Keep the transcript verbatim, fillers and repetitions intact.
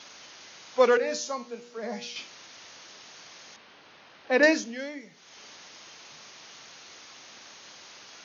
But it is something fresh. It is new.